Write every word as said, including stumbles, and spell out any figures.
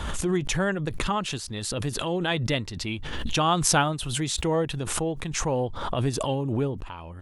the return of the consciousness of his own identity, John Silence was restored to the full control of his own willpower.